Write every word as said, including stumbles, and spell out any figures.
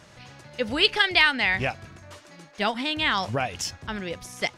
If we come down there, yeah. don't hang out, right? I'm going to be upset.